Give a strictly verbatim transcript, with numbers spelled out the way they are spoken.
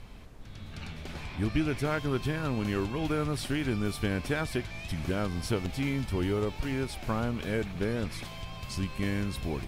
You'll be the talk of the town when you roll down the street in this fantastic two thousand seventeen Toyota Prius Prime Advanced. Sleek and sporty.